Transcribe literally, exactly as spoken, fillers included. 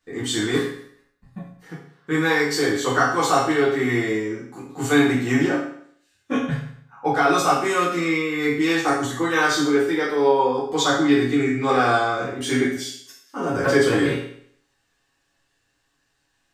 υψηλή. Είναι, ξέρεις, ο κακός θα πει ότι κουφαίνεται η ίδια. Ο καλός θα πει ότι πιέζει το ακουστικό για να σιγουρευτεί για το πώς ακούγεται εκείνη την ώρα η ψηλή της. Αλλά εντάξει, έτσι.